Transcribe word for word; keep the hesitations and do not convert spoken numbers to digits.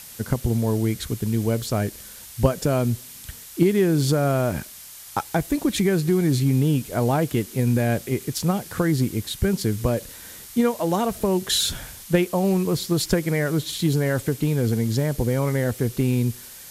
a couple of more weeks with the new website. But um, it is, uh, I think what you guys are doing is unique. I like it in that it's not crazy expensive, but, you know, a lot of folks, they own, let's let's take an A R, let's just use an A R fifteen as an example. They own an A R fifteen.